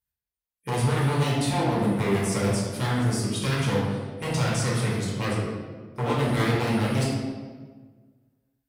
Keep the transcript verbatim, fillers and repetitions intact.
Is very related to Wikipedia sites found a substantial intact subsurface deposit, the one in Great Lane East